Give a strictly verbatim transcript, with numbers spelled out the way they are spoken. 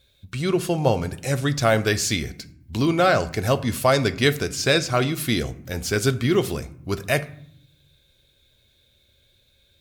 beautiful moment every time they see it. Blue Nile can help you find the gift that says how you feel and says it beautifully with ex-